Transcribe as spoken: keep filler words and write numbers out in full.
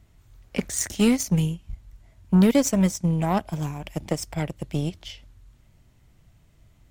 Excuse me, nudism is not allowed at this part of the beach.